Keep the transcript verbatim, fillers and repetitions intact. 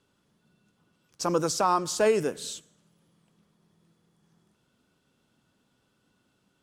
Some of the Psalms say this.